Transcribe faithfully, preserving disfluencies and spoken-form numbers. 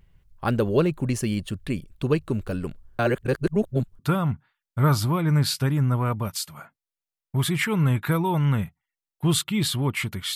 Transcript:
அந்த ஓலைக் குடிசையைச் சுற்றி துவைக்கும் கல்லும். Там развалины старинного аббатства, усеченные колонны, куски сводчатых